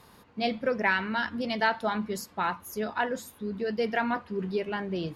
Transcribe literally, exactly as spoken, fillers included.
Nel programma viene dato ampio spazio allo studio dei drammaturghi irlandesi.